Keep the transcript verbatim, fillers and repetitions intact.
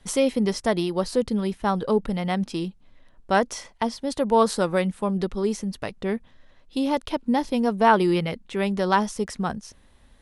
The safe in the study was certainly found open and empty, but, as Mister Bolsover informed the police inspector, he had kept nothing of value in it during the last six months.